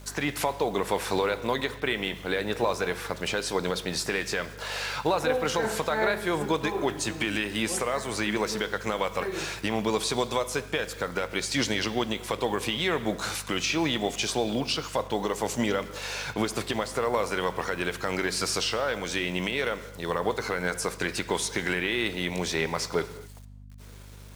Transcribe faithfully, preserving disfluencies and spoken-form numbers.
Стрит-фотографов, лауреат многих премий Леонид Лазарев отмечает сегодня восьмидесятилетие. Лазарев пришел в фотографию в годы оттепели и сразу заявил о себе как новатор. Ему было всего двадцать пять, когда престижный ежегодник Photography Yearbook включил его в число лучших фотографов мира. Выставки мастера Лазарева проходили в Конгрессе США и музее Немейера. Его работы хранятся в Третьяковской галерее и музее Москвы.